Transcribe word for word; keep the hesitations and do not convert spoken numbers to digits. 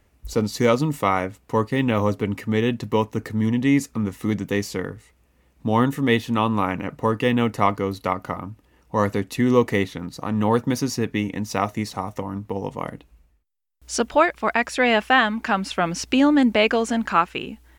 Since two thousand five, Porque No has been committed to both the communities and the food that they serve. More information online at porque no tacos dot com or at their two locations on North Mississippi and Southeast Hawthorne Boulevard. Support for X-Ray F M comes from Spielman Bagels and Coffee.